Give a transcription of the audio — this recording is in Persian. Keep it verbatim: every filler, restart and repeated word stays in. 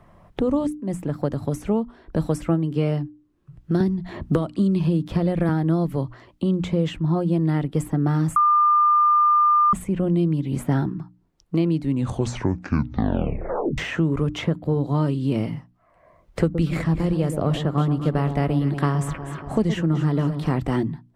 درست مثل خود خسرو به خسرو میگه من با این هیکل رعنا و این چشمهای نرگس مست کسی رو نمیریزم. نمیدونی خسرو که شور و چه قوقاییه. تو بیخبری از عاشقانی که بر در این قصر خودشونو هلاک کردن.